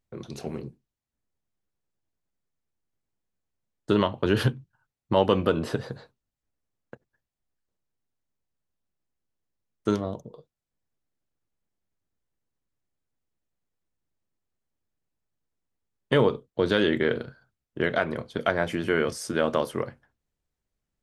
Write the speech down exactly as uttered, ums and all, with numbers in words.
蛮聪明的。真的吗？我觉得猫笨笨的。真的吗？因为我我家有一个有一个按钮，就按下去就有饲料倒出来。